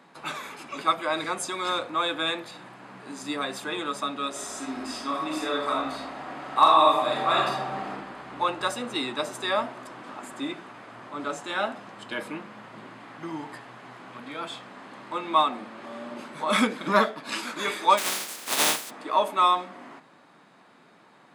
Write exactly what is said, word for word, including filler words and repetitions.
Ich habe hier eine ganz junge, neue Band. Sie heißt Radio Los Santos, sind noch nicht sehr bekannt, aber vielleicht bald. Und das sind sie. Das ist der Asti. Und das ist der Steffen, Luke und Josh und Manu. Und wir freuen uns auf die Aufnahmen.